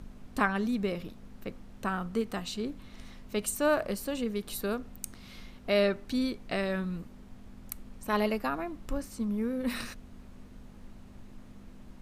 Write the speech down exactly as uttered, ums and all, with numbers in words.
t'en libérer, fait que t'en détacher. Fait que ça, ça j'ai vécu ça. Euh, Puis, euh, ça allait quand même pas si mieux.